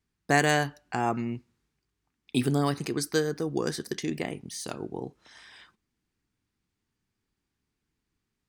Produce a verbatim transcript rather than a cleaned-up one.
better, um, even though I think it was the, the worst of the two games, so we'll...